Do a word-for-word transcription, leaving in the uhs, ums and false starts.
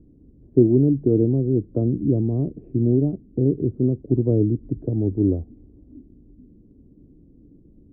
Según el teorema de Taniyama-Shimura, E es una curva elíptica modular.